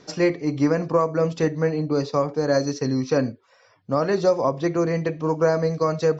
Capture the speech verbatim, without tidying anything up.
translate a given problem statement into a software as a solution. Knowledge of object-oriented programming concept